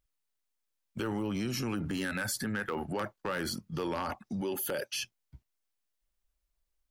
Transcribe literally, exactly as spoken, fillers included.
There will usually be an estimate of what price the lot will fetch.